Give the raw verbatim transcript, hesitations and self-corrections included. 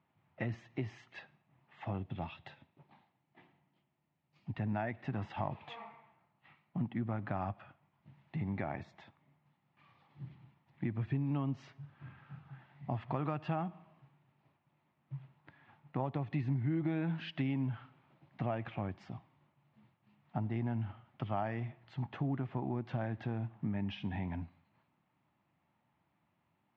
es ist vollbracht. Und er neigte das Haupt und übergab den Geist. Wir befinden uns auf Golgatha. Dort auf diesem Hügel stehen drei Kreuze, an denen drei zum Tode verurteilte Menschen hängen.